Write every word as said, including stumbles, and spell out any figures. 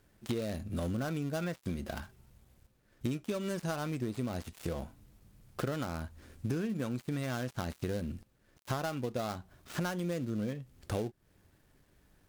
이게 너무나 민감했습니다. 인기 없는 사람이 되지 마십시오. 그러나 늘 명심해야 할 사실은 사람보다 하나님의 눈을 더욱